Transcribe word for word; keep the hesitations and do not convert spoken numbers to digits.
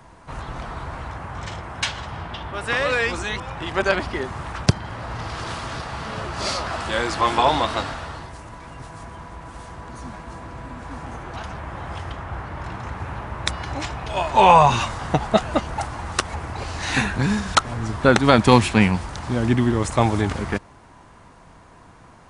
Vorsicht! Vorsicht! Ich würde da weggehen. Ja, das wollen wir auch machen. Oh! Also bleib du beim Turmspringen. Ja, geh du wieder aufs Trampolin. Okay.